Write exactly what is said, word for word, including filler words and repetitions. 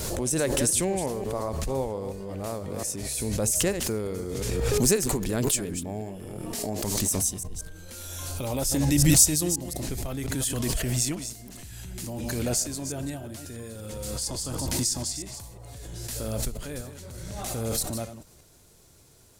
poser la question euh, par rapport euh, voilà, à la sélection de basket. Euh, vous êtes combien actuellement euh, en tant que licencié? Alors là, c'est le début de saison, donc on peut parler que sur des prévisions. Donc euh, la saison dernière, on était euh, cent cinquante licenciés, euh, à peu près, hein, euh, parce qu'on a